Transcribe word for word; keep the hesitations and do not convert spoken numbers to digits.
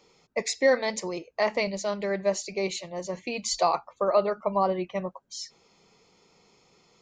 Experimentally, ethane is under investigation as a feedstock for other commodity chemicals.